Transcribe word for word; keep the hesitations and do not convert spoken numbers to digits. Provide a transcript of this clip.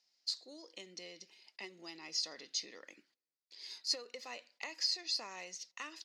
school ended and when I started tutoring. So if I exercised after